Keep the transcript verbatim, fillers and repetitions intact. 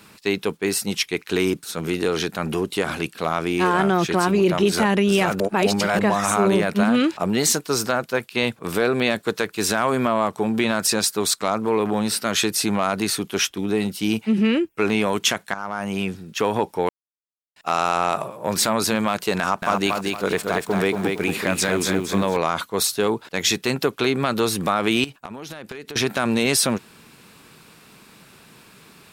V tejto pesničke klip som videl, že tam dotiahli klavír. Áno, klavír, gitary a pajšťka sú. A, mm-hmm. a mne sa to zdá také veľmi ako také zaujímavá kombinácia s tou skladbou, lebo oni sú tam všetci mladí, sú to študenti, mm-hmm. plní očakávaní čohokoľvek. A on samozrejme má tie nápady, nápady ktoré v takom veku prichádzajú s úplnou ľahkosťou. Takže tento klip ma dosť baví a možno aj preto, že tam nie som